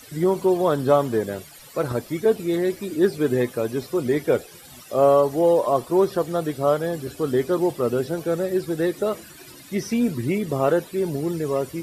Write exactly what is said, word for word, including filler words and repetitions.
क्रियों को वो अंजाम दे रहे हैं। पर हकीकत ये है कि इस विधेयक का जिसको लेकर वो आक्रोश अपना दिखा रहे हैं, जिसको लेकर वो प्रदर्शन कर रहे हैं, इस विधेयक का किसी भी भारत के मूल निवासी